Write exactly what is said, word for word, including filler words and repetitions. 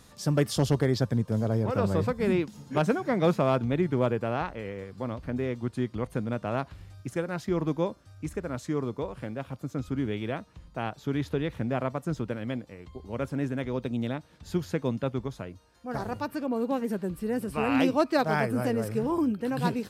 zenbait sosokeri izaten dituen gara jartan. Bueno, sosokeri, bazeneukan gauza bat, meritu bat eta da, e, bueno, jende gutxik lortzen duena eta da, izketan hasi orduko, izketan hasi orduko, jendea jartzen zen zuri begira, eta zuri historiek jendea harrapatzen zuten, hemen, e, goratzen naiz denak egoten ginela, zuk ze kontatuko zai. Bueno, harrapatzeko modukoak izaten zirez, ez zuen bigoteak kontatzen zen izkigun, denok